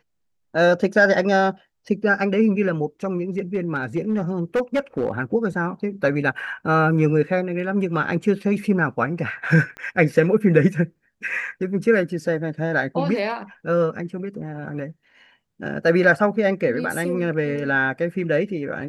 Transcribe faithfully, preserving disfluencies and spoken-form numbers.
Ờ, thực ra thì anh ờ, thực ra anh đấy hình như là một trong những diễn viên mà diễn ờ, tốt nhất của Hàn Quốc hay sao thế, tại vì là ờ, nhiều người khen anh đấy lắm nhưng mà anh chưa thấy phim nào của anh cả. Anh xem mỗi phim đấy thôi, chứ phim trước anh chưa xem hay hay là anh không Ồ biết. thế ạ. Ờ, anh chưa biết ờ, anh đấy. Ờ, tại vì là sau khi anh kể với Như bạn siêu anh về là cái phim đấy thì bạn